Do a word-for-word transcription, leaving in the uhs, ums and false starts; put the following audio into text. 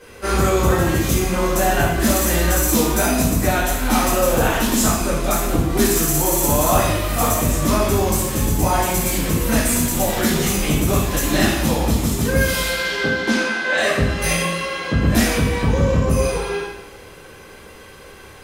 You know that I'm coming up, so got you got all of that. Talk about the wizard world for all you fucking smugglers. Why you even flexing for it? You ain't got the level.